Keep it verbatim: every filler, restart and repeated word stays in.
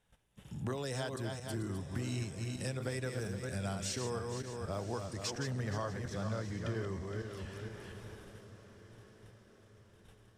really had to, to be innovative, and, and I'm sure uh, worked extremely hard, because I know you do.